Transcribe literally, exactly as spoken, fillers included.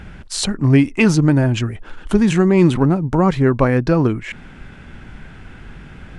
It certainly is a menagerie, for these remains were not brought here by a deluge.